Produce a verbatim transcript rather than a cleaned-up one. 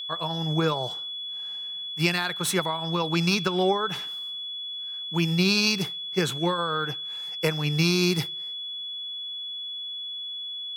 our own will, the inadequacy of our own will. We need the Lord. We need his word, and we need